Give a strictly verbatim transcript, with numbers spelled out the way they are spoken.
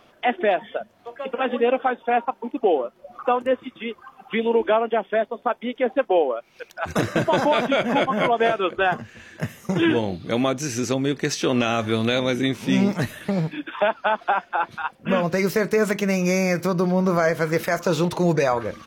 é festa. E brasileiro faz festa muito boa. Então decidi vir no lugar onde a festa eu sabia que ia ser boa. Uma boa desculpa, pelo menos, né? Bom, é uma decisão meio questionável, né? Mas enfim. Bom, tenho certeza que ninguém, todo mundo vai fazer festa junto com o belga.